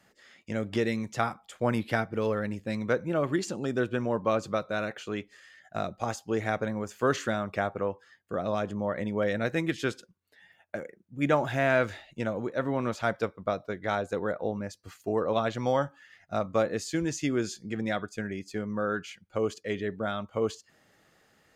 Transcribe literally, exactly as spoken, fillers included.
you know, getting top twenty capital or anything. But, you know, recently there's been more buzz about that actually uh, possibly happening with first round capital for Elijah Moore anyway. And I think it's just, uh, we don't have, you know, everyone was hyped up about the guys that were at Ole Miss before Elijah Moore. Uh, but as soon as he was given the opportunity to emerge post A J Brown, post